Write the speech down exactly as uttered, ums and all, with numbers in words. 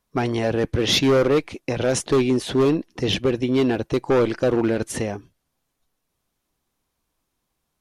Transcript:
Baina errepresio horrek erraztu egin zuen desberdinen arteko elkar ulertzea.